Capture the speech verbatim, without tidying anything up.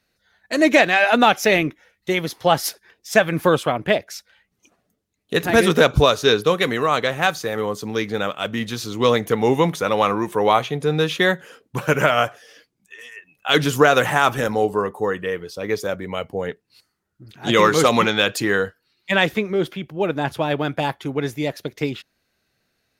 And again, I'm not saying Davis plus seven first round picks. It depends what that plus is. Don't get me wrong. I have Samuel in some leagues, and I'd be just as willing to move him because I don't want to root for Washington this year. But uh, I'd just rather have him over a Corey Davis. I guess that'd be my point. You I know, or someone people, in that tier. And I think most people would, and that's why I went back to what is the expectation